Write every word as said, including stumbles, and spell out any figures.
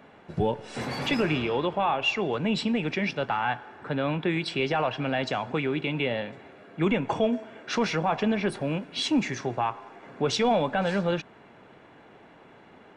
博，这个理由的话，是我内心的一个真实的答案。可能对于企业家老师们来讲，会有一点点，有点空。说实话，真的是从兴趣出发。我希望我干的任何的事。